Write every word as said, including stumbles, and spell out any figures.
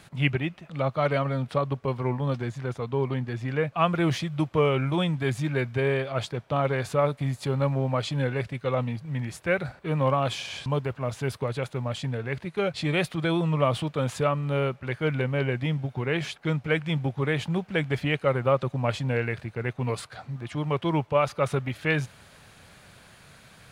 hibrid, la care am renunțat după vreo lună de zile sau două luni de zile. Am reușit după luni de zile de așteptare să achiziționăm o mașină electrică la minister. În oraș mă deplasez cu această mașină electrică și restul de unu la sută înseamnă plecările mele din București. Când plec din București, nu plec de fiecare dată cu mașină electrică, recunosc. Deci următorul pas, ca să bifez